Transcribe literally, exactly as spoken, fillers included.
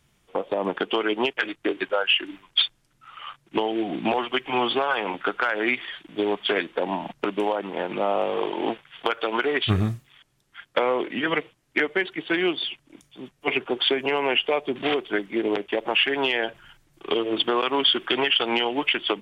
пацаны, которые не полетели дальше вниз. Но, может быть, мы узнаем, какая их была цель там пребывания на, в этом рейсе. Uh-huh. Евро, Европейский Союз, тоже как Соединенные Штаты, будет реагировать. И отношения с Беларусью, конечно, не улучшатся